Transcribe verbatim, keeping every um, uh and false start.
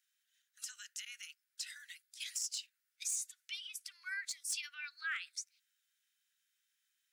until the day they turn against you. This is the biggest emergency of our lives.